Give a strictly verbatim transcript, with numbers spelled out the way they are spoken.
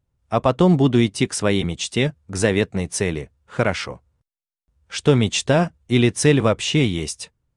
А потом буду идти к своей мечте, к заветной цели. Хорошо. Что мечта или цель вообще есть?